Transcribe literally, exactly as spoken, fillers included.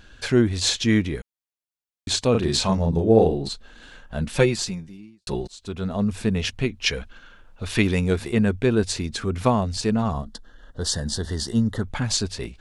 through his studio. Studies hung on the walls, and facing the easel stood an unfinished picture, a feeling of inability to advance in art, a sense of his incapacity